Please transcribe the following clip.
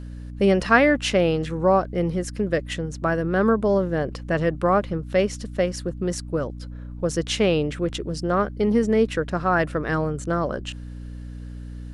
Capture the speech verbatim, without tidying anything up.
The entire change wrought in his convictions by the memorable event that had brought him face to face with Miss Gwilt was a change which it was not in his nature to hide from Alan's knowledge.